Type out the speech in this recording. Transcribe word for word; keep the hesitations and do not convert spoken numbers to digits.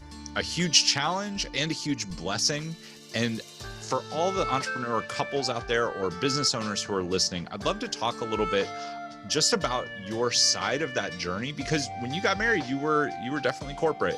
a huge challenge and a huge blessing. And for all the entrepreneur couples out there or business owners who are listening, I'd love to talk a little bit just about your side of that journey, because when you got married, you were you were definitely corporate.